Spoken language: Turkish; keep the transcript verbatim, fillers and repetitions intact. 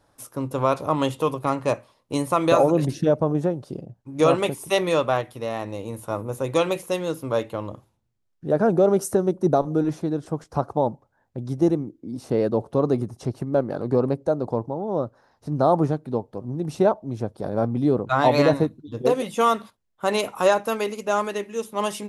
sıkıntı var ama işte o da kanka insan Ya biraz onun bir şey yapamayacaksın ki. Ne görmek yapacak? istemiyor belki de yani insan. Mesela görmek istemiyorsun belki onu. Ya kanka görmek istemek değil. Ben böyle şeyleri çok takmam. Ya giderim şeye doktora da gidip çekinmem yani. Görmekten de korkmam ama şimdi ne yapacak ki doktor? Şimdi bir şey yapmayacak yani ben biliyorum. Kanka Ameliyat yani etmeyecek. tabii şu an hani hayattan belli ki devam edebiliyorsun ama şimdi